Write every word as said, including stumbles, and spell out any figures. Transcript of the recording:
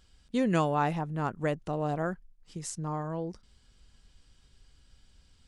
"You know I have not read the letter," he snarled.